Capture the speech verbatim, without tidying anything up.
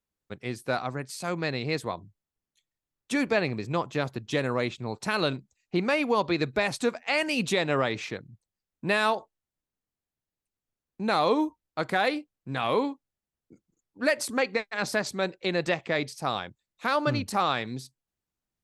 is that I've read so many. Here's one. Jude Bellingham is not just a generational talent. He may well be the best of any generation. Now, no, okay, no. Let's make that assessment in a decade's time. How many hmm. times